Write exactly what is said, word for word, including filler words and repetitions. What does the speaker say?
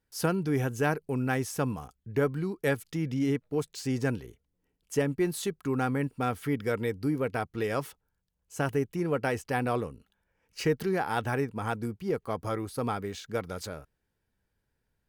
सन् दुई हजार उन्नाइससम्म डब्ल्युएफटिडिए पोस्टसिजनले च्याम्पियनसिप टुर्नामेन्टमा फिड गर्ने दुईवटा प्लेअफ साथै तिनवटा स्ट्यान्डअलोन, क्षेत्रीय आधारित महाद्वीपीय कपहरू समावेश गर्दछ।